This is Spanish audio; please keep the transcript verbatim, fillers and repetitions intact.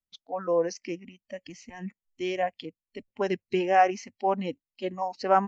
colores, que grita, que se altera, que te puede pegar y se pone, que no se va